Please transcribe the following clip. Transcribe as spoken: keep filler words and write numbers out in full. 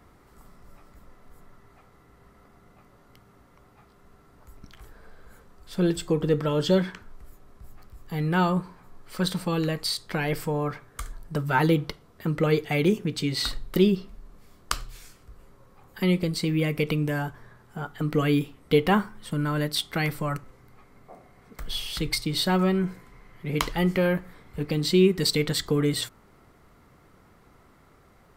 So let's go to the browser, and now first of all let's try for the valid employee I D, which is three, and you can see we are getting the uh, employee data. So now let's try for sixty-seven, hit enter. You can see the status code is